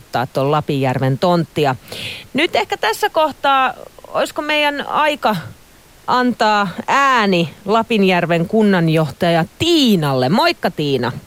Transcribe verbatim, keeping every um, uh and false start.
tuon Lapinjärven tonttia. Nyt ehkä tässä kohtaa, olisiko meidän aika antaa ääni Lapinjärven kunnanjohtaja Tiinalle. Moikka Tiina.